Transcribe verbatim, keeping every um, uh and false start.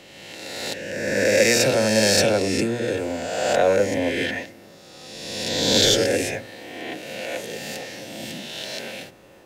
Quería estar la mañana en charla contigo, pero ahora mismo no viene. Mucha suerte, dice.